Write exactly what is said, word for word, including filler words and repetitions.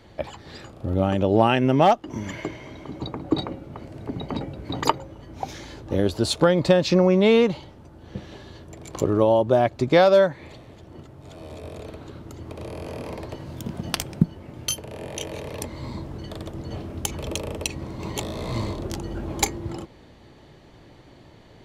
We're going to line them up. There's the spring tension we need. Put it all back together.